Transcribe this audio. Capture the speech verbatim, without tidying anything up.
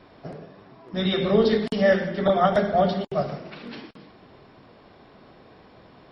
मेरी अप्रोच इतनी है कि मैं वहां तक पहुंच नहीं पाता।